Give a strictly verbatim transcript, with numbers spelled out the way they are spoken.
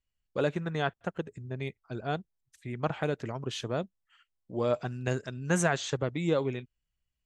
ولكنني أعتقد أنني الآن في مرحلة العمر الشباب، وأن النزعة الشبابية أو